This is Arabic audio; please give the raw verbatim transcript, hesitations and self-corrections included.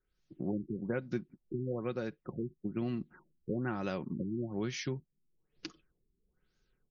وانت بجد الكورة بدأت تخش زوم وانا على ملامح وشه.